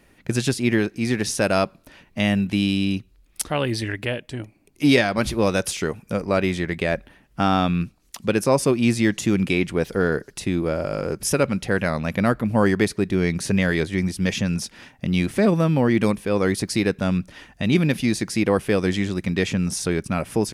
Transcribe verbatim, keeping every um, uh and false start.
because it's just easier, easier to set up, and the... Probably easier to get, too. Yeah, much. Well, that's true. A lot easier to get. Um, but it's also easier to engage with or to uh, set up and tear down. Like in Arkham Horror, you're basically doing scenarios, you're doing these missions, and you fail them, or you don't fail, or you succeed at them. And even if you succeed or fail, there's usually conditions, so it's not a full